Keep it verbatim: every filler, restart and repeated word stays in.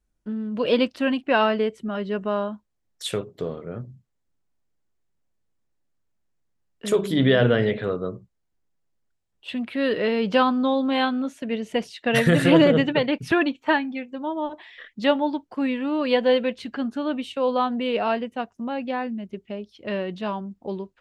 Hmm, bu elektronik bir alet mi acaba? Çok doğru. Çok iyi bir yerden Ee, yakaladın. çünkü e, canlı olmayan nasıl biri ses çıkarabilir? Hele dedim elektronikten girdim ama cam olup kuyruğu ya da böyle çıkıntılı bir şey olan bir alet aklıma gelmedi pek. Ee, cam olup.